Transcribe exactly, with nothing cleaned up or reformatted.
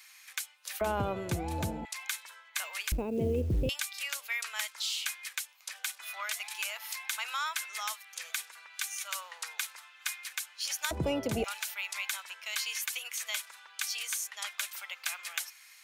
from family. Thank you very much for the gift. My mom loved it, so she's not going to be on frame right now because she thinks that she's not good for the camera.